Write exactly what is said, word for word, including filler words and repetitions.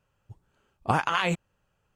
I, I